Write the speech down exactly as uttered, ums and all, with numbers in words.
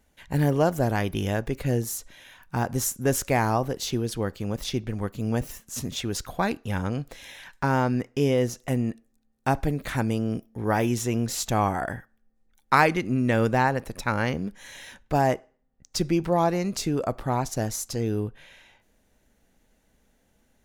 And I love that idea because uh, this this gal that she was working with, she'd been working with since she was quite young, um, is an up-and-coming rising star. I didn't know that at the time, but to be brought into a process to